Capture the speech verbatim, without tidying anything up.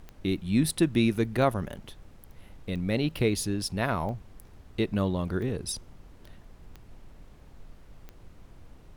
It used to be the government. In many cases now, it no longer is.